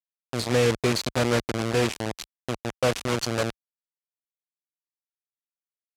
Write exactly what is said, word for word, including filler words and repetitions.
is made based upon recommendations from professionals and